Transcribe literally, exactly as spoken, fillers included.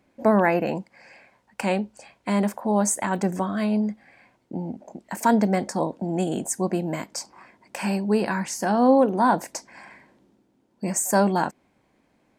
liberating. Okay, and of course our divine fundamental needs will be met. Okay, we are so loved. We are so loved.